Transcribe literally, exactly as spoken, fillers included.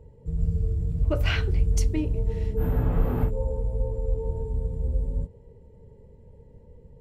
What's happening to me?